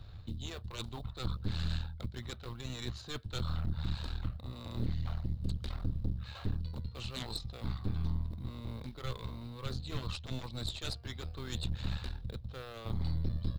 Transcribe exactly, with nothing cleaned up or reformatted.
и о продуктах, о приготовлении, рецептах. Вот, пожалуйста, раздел «Что можно сейчас приготовить». Это